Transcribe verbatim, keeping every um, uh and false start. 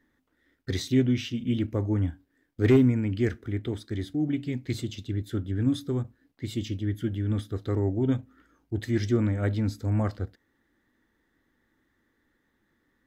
Преследующий или погоня. Временный герб Литовской Республики тысяча девятьсот девяностого — тысяча девятьсот девяносто второго года, утвержденный одиннадцатого марта